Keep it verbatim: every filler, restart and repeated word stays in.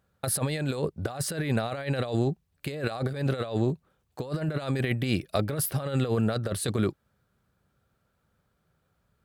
ఆ సమయంలో దాసరి నారాయణరావు, కె. రాఘవేంద్రరావు, కోదండరామిరెడ్డి అగ్రస్థానంలో ఉన్న దర్శకులు.